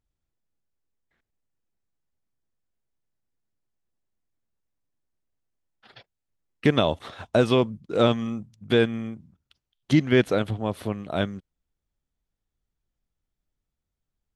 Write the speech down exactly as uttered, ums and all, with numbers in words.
Genau. Also, ähm, wenn, gehen wir jetzt einfach mal von einem